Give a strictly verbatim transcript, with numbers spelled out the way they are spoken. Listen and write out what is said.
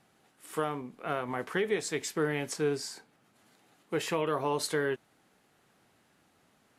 From uh, my previous experiences with shoulder holsters,